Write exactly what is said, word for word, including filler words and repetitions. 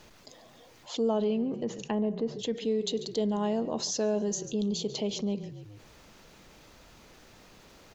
Flooding ist eine Distributed Denial of Service ähnliche Technik.